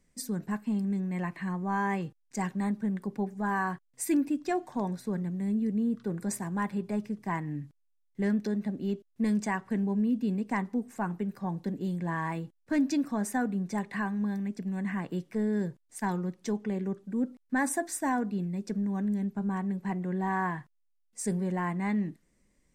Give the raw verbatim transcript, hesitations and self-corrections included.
สวนพักแห่งหนึ่งในรัฐฮาวายจากนั้นเพิ่นก็พบว่าสิ่งที่เจ้าของสวนดำเนินอยู่นี่ตนก็สามารถเฮ็ดได้คือกันเริ่มต้นทำอิฐเนื่องจากเพิ่นบ่มีดินในการปลูกฝังเป็นของตนเองหลายเพิ่นจึงขอเช่าดินจากทางเมืองในจำนวนห้าเอเกอร์เช่ารถจกและรถดุดมาซับเช่าดินในจำนวนเงินประมาณ หนึ่งพัน ดอลลาร์ซึ่งเวลานั้น